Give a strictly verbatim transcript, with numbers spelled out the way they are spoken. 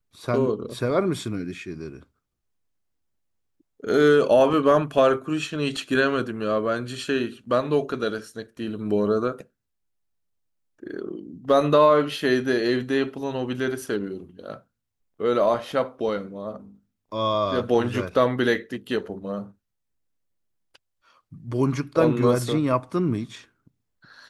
Sen Doğru. sever misin öyle şeyleri? Ee, abi ben parkur işine hiç giremedim ya. Bence şey ben de o kadar esnek değilim bu arada. Ee, Ben daha bir şeyde evde yapılan hobileri seviyorum ya. Böyle ahşap boyama, Aa, işte güzel. boncuktan bileklik yapımı. Boncuktan Ondan güvercin sonra yaptın mı hiç?